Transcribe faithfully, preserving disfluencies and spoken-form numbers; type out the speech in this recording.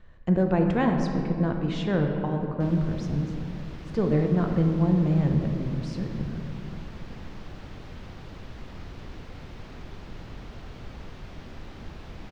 and though by dress we could not be sure of all the grown persons, still there had not been one man that we were certain of.